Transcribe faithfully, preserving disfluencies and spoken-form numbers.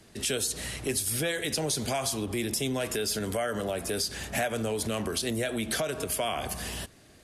It's just, it's very, it's almost impossible to beat a team like this, an environment like this, having those numbers, and yet we cut it to five.